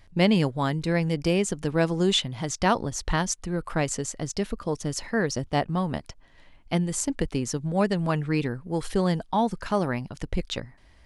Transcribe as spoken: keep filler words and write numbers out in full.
Many a one during the days of the Revolution has doubtless passed through a crisis as difficult as hers at that moment, and the sympathies of more than one reader will fill in all the coloring of the picture.